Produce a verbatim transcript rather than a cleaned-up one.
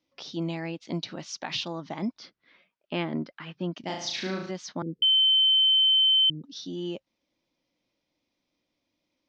he narrates into a special event. And I think that's true of this one. He